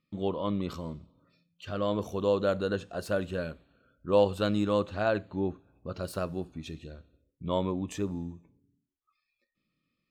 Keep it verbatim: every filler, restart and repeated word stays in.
قرآن میخواند. کلام خدا در دلش اثر کرد. راهزنی را ترک گفت و تصوف پیشه کرد. نام او چه بود؟